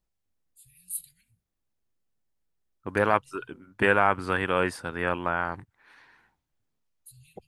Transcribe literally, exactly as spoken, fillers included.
وبيلعب ز... بيلعب ظهير ايسر، يلا يا عم.